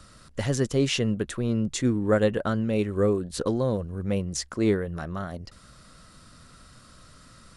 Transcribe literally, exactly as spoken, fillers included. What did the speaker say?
The hesitation between two rutted, unmade roads alone remains clear in my mind.